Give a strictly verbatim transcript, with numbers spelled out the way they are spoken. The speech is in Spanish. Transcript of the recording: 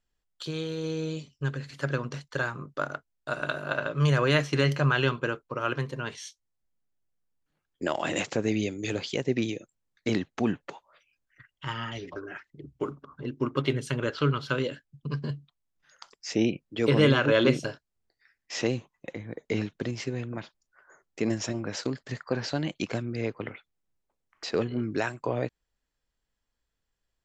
¿Qué? No, pero es que esta pregunta es trampa. Ah, mira, voy a decir el camaleón, pero probablemente no es. No, en esta te vi, en biología te pillo. El pulpo. Ah, es verdad, el pulpo. El pulpo tiene sangre azul, no sabía. Sí, yo Es de comí la pulpo y... realeza. Sí, es es el príncipe del mar. Tienen sangre azul, tres corazones y cambia de color. Se vuelven blancos a veces.